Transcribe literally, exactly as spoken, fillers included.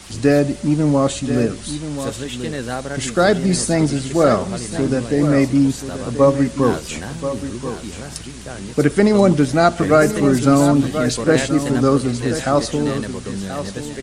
dead even while she lives. Prescribe these things as well, so that they may be above reproach. But if anyone does not provide for his own, and especially for those of his household,